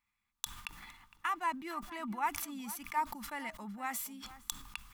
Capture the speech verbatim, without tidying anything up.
Ababio kple Boati yi sika ku ƒe le eŋua si.